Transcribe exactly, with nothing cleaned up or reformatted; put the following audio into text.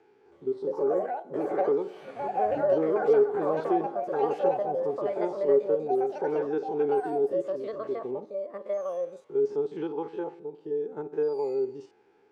de ce collègue, de ce colloque, de présenter la recherche en train de se faire sur le thème de la canalisation des mathématiques. C'est un sujet de recherche donc, qui est interdisciplinaire.